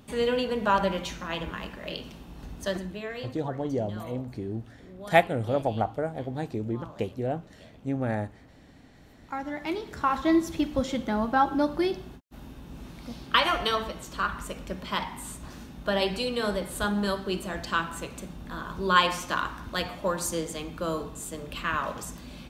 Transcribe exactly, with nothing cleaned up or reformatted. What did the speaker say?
So they don't even bother to try to migrate. So it's very chứ không bao giờ mà em kiểu thoát ra khỏi vòng lặp đó, em cũng thấy kiểu bị mắc kẹt dữ lắm. Nhưng mà Are there any cautions people should know about milkweed? I don't know if it's toxic to pets, but I do know that some milkweeds are toxic to uh, livestock, like horses and goats and cows.